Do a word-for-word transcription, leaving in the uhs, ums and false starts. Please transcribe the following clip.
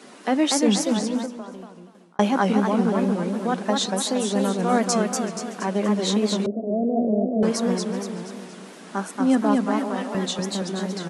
Ever since morning, I have been wondering what I should say when authority, either in the shape of policeman, asked me about my adventures that night.